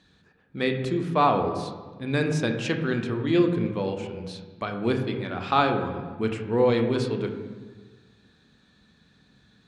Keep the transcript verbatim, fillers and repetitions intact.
made two fouls, and then sent Chipper into real convulsions by whiffing at a high one, which Roy whistled a